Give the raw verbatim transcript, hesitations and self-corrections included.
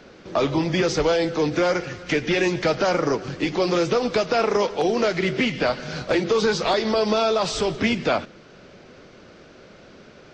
Algún día se va a encontrar que tienen catarro, y cuando les da un catarro o una gripita, entonces, ¡ay mamá, la sopita!